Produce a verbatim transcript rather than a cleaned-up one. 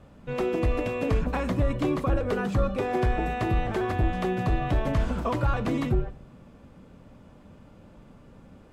As they king follow me na shoke. Okadi.